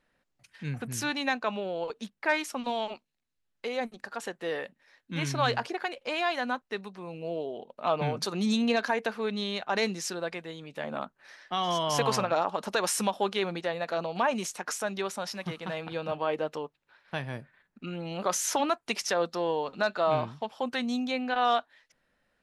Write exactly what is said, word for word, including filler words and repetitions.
うん普通になんかもう一回その エーアイ に書かせて、うん。うで、その明んらかに エーアイ だなって部分を、あの、うん。ちょっと人間が書いた風にアレンジするだけでいいみたいな。そそれこそなんあか、例えばスマホゲームみたいになんかあの、毎日たくさん量産しなきゃいけないような場合だと、あ。はいはい。うん、なんかそうなってきちゃうと、なんか、うん。ほ、本当に人間が